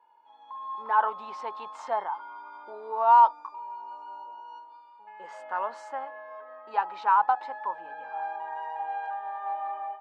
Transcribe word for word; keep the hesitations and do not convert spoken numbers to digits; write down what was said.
Narodí se ti dcera. Uak. Stalo se, jak žába předpověděla.